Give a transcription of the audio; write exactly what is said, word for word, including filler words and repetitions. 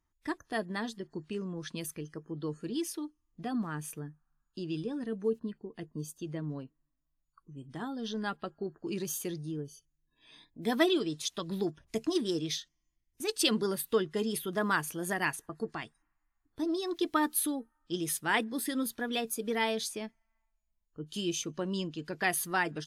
Как-то однажды купил муж несколько пудов рису да масла и велел работнику отнести домой. Увидала жена покупку и рассердилась. «Говорю ведь, что глуп, так не веришь. Зачем было столько рису да масла за раз покупать? Поминки по отцу или свадьбу сыну справлять собираешься?» «Какие еще поминки, какая свадьба?